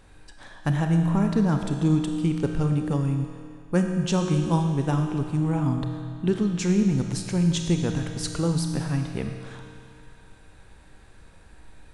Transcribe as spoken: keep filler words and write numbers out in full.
and having quite enough to do to keep the pony going, went jogging on without looking round, little dreaming of the strange figure that was close behind him,